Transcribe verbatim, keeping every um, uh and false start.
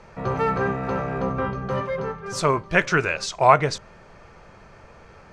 So picture this, August